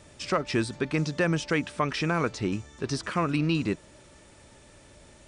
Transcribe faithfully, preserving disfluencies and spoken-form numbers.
structures begin to demonstrate functionality that is currently needed.